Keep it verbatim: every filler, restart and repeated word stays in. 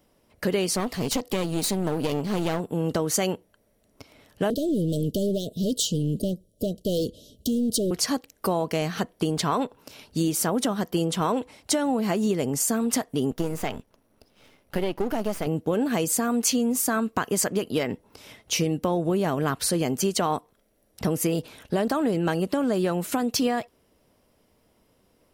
佢哋所提出嘅預算模型係有誤導性。兩黨聯盟計劃喺全國各地建造七個嘅核電廠，而首座核電廠將會喺二零三七年建成。佢哋估計嘅成本係三千三百一十億元，全部會由納稅人資助。同時，兩黨聯盟亦都利用 Frontier